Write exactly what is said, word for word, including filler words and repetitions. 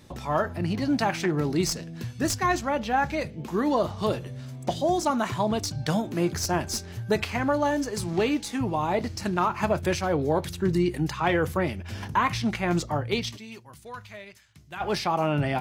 apart, and he didn't actually release it. This guy's red jacket grew a hood. The holes on the helmets don't make sense. The camera lens is way too wide to not have a fisheye warp through the entire frame. Action cams are H D or four K. That was shot on an A I